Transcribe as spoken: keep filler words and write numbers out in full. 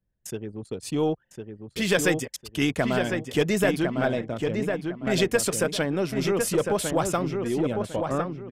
ces réseaux sociaux, ces réseaux sociaux. Puis j'essaie d'expliquer comment qu'il y a des adultes mal intentionnés. Mais j'étais sur cette chaîne-là, je vous jure, s'il n'y a pas soixante vidéos, il y en a pas un.